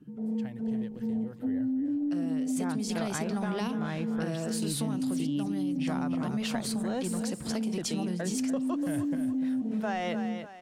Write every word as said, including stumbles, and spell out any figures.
Euh, cette yeah, musique-là so et cette langue-là euh, se sont introduites dans mes, dans, dans mes chansons. Et donc c'est pour ça qu'effectivement le disque... But